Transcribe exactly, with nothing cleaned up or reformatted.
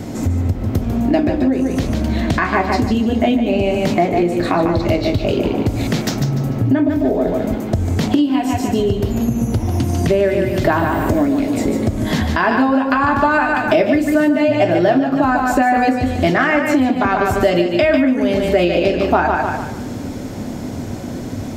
Number three, I have to be with a man that is college educated. Number four, he has to be very God-oriented. I go to I B O C every Sunday at eleven o'clock service, and I attend Bible study every Wednesday at eight o'clock.